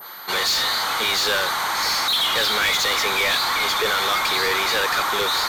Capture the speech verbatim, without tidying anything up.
He's uh, he hasn't managed anything yet. He's been unlucky really. He's had a couple of